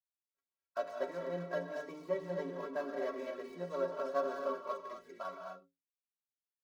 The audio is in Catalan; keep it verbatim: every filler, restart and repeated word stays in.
Exteriorment es distingeix una important rehabilitació de les façanes del cos principal.